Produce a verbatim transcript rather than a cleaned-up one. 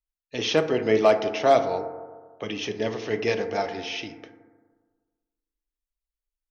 A shepherd may like to travel, but he should never forget about his sheep.